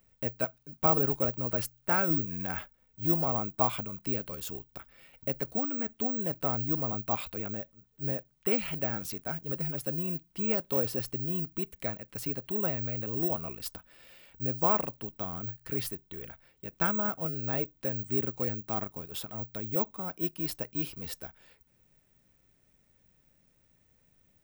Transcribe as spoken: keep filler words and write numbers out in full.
että Paavali rukoilee, että me oltaisiin täynnä Jumalan tahdon tietoisuutta. Että kun me tunnetaan Jumalan tahto ja me, me tehdään sitä, ja me tehdään sitä niin tietoisesti, niin pitkään, että siitä tulee meille luonnollista, me vartutaan kristittyinä. Ja tämä on näiden virkojen tarkoitus, on auttaa joka ikistä ihmistä